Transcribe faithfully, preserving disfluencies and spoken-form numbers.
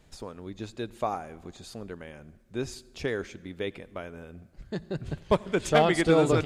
This one, we just did five, which is Slender Man. This chair should be vacant by then. By the time Sean's we get to this one,